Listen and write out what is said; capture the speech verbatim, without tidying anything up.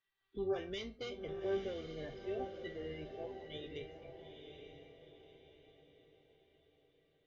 Igualmente, el pueblo donde nació se le dedicó una iglesia.